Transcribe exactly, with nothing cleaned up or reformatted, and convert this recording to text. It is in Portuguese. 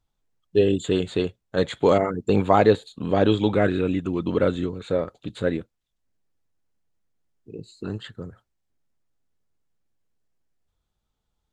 Sei, sei, sei. É tipo, ah, tem várias, vários lugares ali do, do Brasil, essa pizzaria. Interessante, cara.